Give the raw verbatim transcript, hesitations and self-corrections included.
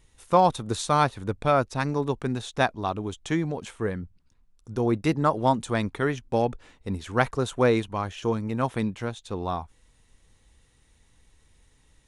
Thought of the sight of the pair tangled up in the step-ladder was too much for him, though he did not want to encourage Bob in his reckless ways by showing enough interest to laugh.